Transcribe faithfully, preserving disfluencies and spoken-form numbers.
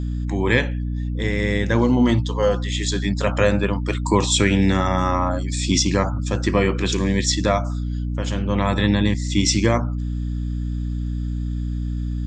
pure e da quel momento poi ho deciso di intraprendere un percorso in, eh, in fisica. Infatti poi ho preso l'università facendo una triennale in fisica